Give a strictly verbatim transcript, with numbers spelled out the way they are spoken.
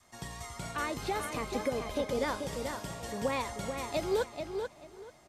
I just have to go pick it up. Well, it look, it look, it look.